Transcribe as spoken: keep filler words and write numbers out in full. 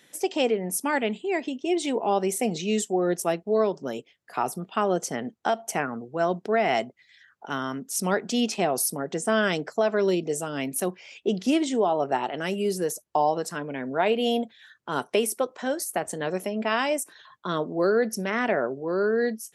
sophisticated and smart. And here he gives you all these things. Use words like worldly, cosmopolitan, uptown, well-bred, um, smart details, smart design, cleverly designed. So it gives you all of that. And I use this all the time when I'm writing uh, Facebook posts. That's another thing, guys. Uh, words matter. Words